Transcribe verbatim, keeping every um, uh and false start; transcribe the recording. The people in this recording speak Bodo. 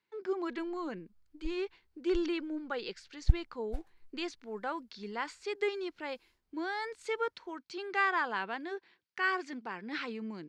आं गोमोदोंमोन दि दिल्ली मुम्बाइ एक्सप्रेसवेखौ डेशब'र्डआव गिलाससे दैनिफ्राय मोनसेबो थरथिं गारालाबानो कारजों बारनो हायोमोन!